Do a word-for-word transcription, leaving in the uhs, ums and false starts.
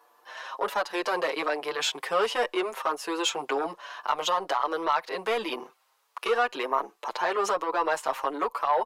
und Vertretern der evangelischen Kirche im französischen Dom am Gendarmenmarkt in Berlin. Gerald Lehmann, parteiloser Bürgermeister von Luckau,